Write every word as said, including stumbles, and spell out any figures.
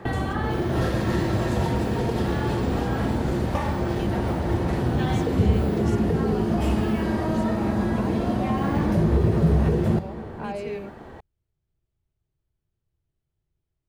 Me too.